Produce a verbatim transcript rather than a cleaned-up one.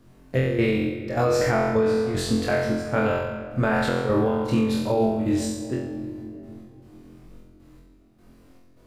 A Dallas Cowboys Houston Texans kind of matchup where one team's always the